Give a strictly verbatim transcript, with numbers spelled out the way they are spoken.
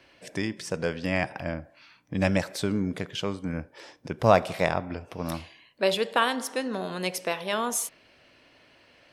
Puis ça devient euh, une amertume ou quelque chose de, de pas agréable pour nous. Ben, je vais te parler un petit peu de mon, mon expérience.